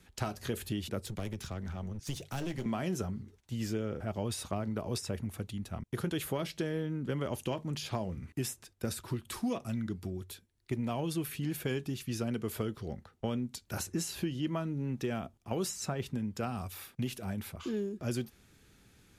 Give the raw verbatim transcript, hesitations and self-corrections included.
tatkräftig dazu beigetragen haben und sich alle gemeinsam diese herausragende Auszeichnung verdient haben. Ihr könnt euch vorstellen, wenn wir auf Dortmund schauen, ist das Kulturangebot genauso vielfältig wie seine Bevölkerung. Und das ist für jemanden, der auszeichnen darf, nicht einfach. Mhm. Also